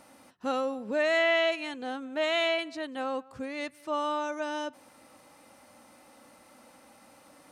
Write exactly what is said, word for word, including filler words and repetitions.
away in a manger, no crib for a